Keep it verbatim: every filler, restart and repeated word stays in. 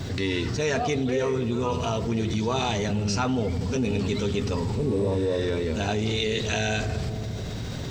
Okay. Saya yakin beliau juga uh, punya jiwa yang sama kan dengan kita-kita. Oh, ya, ya, ya. Dari uh,